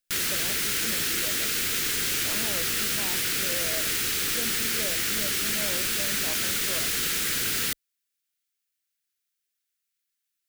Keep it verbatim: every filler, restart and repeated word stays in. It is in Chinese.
本来是四年毕业的，然后我计划是先毕业，毕业之后先找工作。